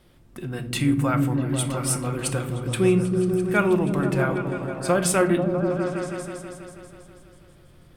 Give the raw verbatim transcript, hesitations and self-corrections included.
and then two platformers plus some other stuff in between. Got a little burnt out, so I decided